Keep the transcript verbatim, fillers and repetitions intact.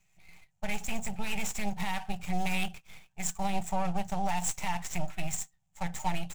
But I think the greatest impact we can make is going forward with the last tax increase for twenty